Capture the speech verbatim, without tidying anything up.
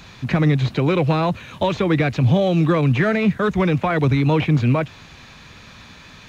coming in just a little while. Also, we got some homegrown Journey, Earth, Wind and Fire with the Emotions, and much